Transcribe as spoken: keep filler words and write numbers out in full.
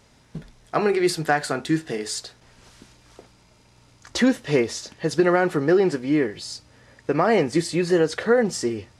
I'm gonna give you some facts on toothpaste. Toothpaste has been around for millions of years. The Mayans used to use it as currency.